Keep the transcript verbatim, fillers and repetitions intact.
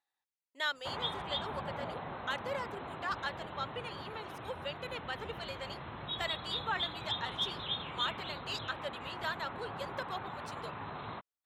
నా మేనేజర్లలో ఒకతను అర్ధరాత్రి పూట అతను పంపిన ఈమెయిల్స్కు వెంటనే బదులివ్వలేదని తన టీం వాళ్ళ మీద అరిచి, మాటలంటే అతడి మీద నాకు ఎంత కోపమొచ్చిందో.